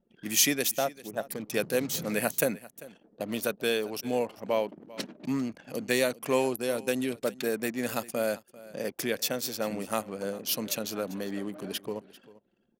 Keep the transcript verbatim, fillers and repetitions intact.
If you see the stat, we have twenty attempts and they had ten. That means that uh, it was more about mm, they are close, they are dangerous, but uh, they didn't have uh, uh, clear chances, and we have uh, some chances that maybe we could score.